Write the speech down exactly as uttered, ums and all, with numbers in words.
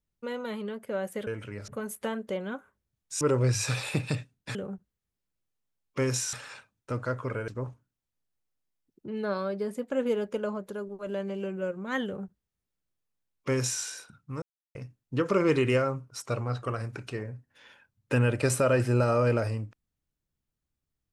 Me imagino que va a ser el riesgo. constante, ¿no? Pero pues, Lo- pues toca correr riesgo. No, yo sí prefiero que los otros huelan el olor malo. Pues, no sé. Yo preferiría estar más con la gente que tener que estar aislado de la gente.